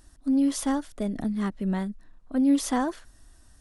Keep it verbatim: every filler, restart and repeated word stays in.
On yourself then, unhappy man, on yourself?